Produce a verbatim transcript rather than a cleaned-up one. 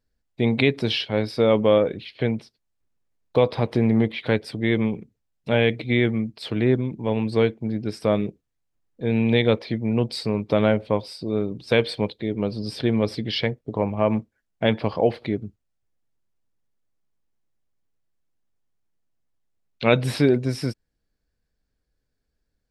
Denen geht es scheiße, aber ich finde, Gott hat denen die Möglichkeit zu geben, äh, gegeben, zu leben. Warum sollten die das dann im Negativen nutzen und dann einfach äh, Selbstmord geben, also das Leben, was sie geschenkt bekommen haben, einfach aufgeben? Ja, das, das ist